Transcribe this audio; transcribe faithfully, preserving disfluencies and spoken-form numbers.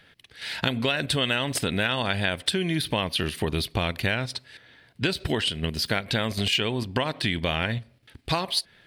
I'm glad to announce that now I have two new sponsors for this podcast. This portion of the Scott Townsend Show is brought to you by Pops.